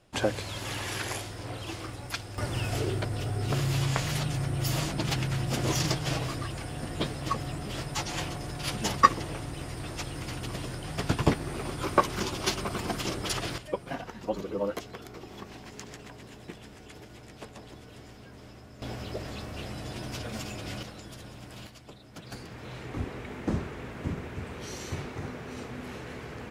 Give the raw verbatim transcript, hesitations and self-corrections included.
Check.